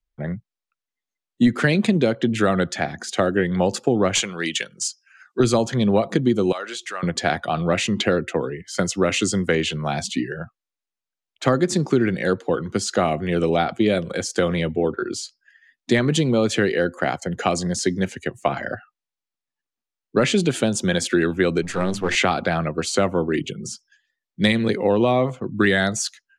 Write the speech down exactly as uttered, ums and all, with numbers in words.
Ukraine conducted drone attacks targeting multiple Russian regions, resulting in what could be the largest drone attack on Russian territory since Russia's invasion last year. Targets included an airport in Pskov near the Latvia and Estonia borders, damaging military aircraft and causing a significant fire. Russia's defense ministry revealed that drones were shot down over several regions, namely Orlov, Bryansk,